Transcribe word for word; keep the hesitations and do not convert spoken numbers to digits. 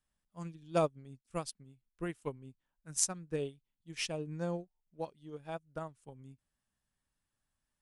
Only love me, trust me, pray for me, and someday you shall know what you have done for me.